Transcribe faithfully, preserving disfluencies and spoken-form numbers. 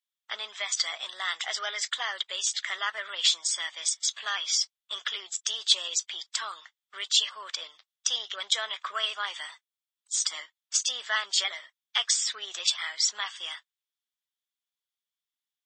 An investor in land as well as cloud-based collaboration service Splice includes D Js Pete Tong, Richie Hawtin, Tigo and Jonna Quaviva, Sto, Steve Angelo, ex-Swedish House Mafia.